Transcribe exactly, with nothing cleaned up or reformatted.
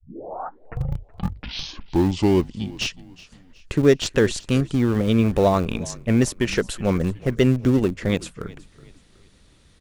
disposal of each, to which their scanty remaining belongings and Miss Bishop's woman had been duly transferred.